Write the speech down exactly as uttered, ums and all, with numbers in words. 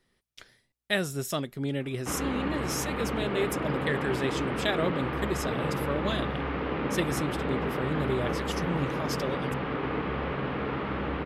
As the Sonic community has seen, Sega's mandates on the characterization of Shadow have been criticized for a while now. Sega seems to be preferring that he acts extremely hostile and